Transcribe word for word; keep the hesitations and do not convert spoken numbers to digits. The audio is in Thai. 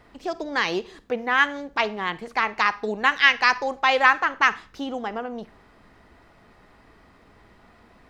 เที่ยวตรงไหนไปนั่งไปงานเทศกาลการ์ตูนนั่งอ่านการ์ตูนไปร้านต่างๆพี่รู้ไหมมันมันมี